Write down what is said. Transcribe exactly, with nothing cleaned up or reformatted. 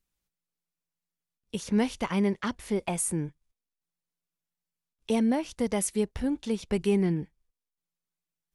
Ich möchte einen Apfel essen. Er möchte, dass wir pünktlich beginnen.